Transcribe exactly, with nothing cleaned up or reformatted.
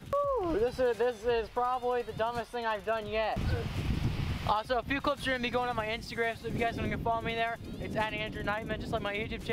Woo, this is this is probably the dumbest thing I've done yet. Also, a few clips are gonna be going on my Instagram, so if you guys want to follow me there, it's at Andrew Knightman, just like my YouTube channel.